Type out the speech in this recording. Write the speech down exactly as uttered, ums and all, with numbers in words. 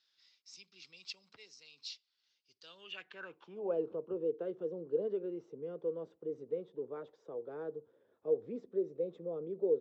Simplesmente é um presente. Então eu já quero aqui, Wellington, aproveitar e fazer um grande agradecimento ao nosso presidente do Vasco Salgado, ao vice-presidente, meu amigo